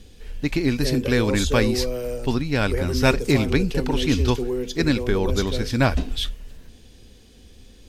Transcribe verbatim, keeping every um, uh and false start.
de que el desempleo en el país podría alcanzar el veinte por ciento en el peor de los escenarios.